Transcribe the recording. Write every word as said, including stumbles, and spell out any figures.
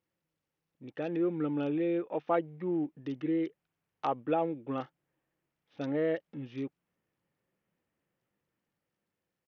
Nikani yo mlamlale ofaju degree ablam glan sange nzue